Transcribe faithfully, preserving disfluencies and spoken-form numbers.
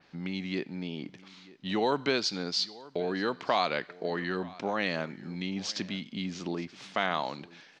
immediate need. Your business or your product or your brand needs to be easily found.